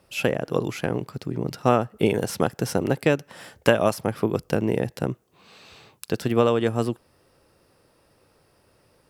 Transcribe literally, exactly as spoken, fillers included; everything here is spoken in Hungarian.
saját valóságunkat, úgymond. Ha én ezt megteszem neked, te azt meg fogod tenni, értem. Tehát, hogy valahogy a hazug